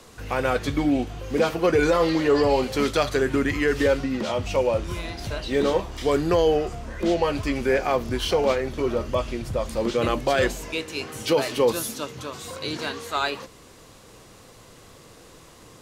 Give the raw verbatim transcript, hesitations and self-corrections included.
And uh, to do, we have to go the long way around to, to actually do the Airbnb um, showers. Yes, you know? But now, woman things, they have the shower enclosures back in stock, so we're gonna buy just get it. Just, like, just. Just, just, just. Agent side.